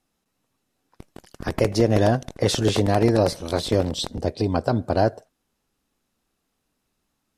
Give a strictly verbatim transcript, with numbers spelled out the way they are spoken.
Aquest gènere és originari de les regions de clima temperat.